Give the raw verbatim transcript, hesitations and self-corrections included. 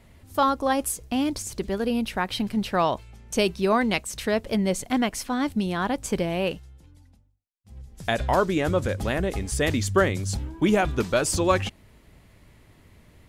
fog lights, and stability and traction control. Take your next trip in this M X five Miata today. At R B M of Atlanta in Sandy Springs, we have the best selection.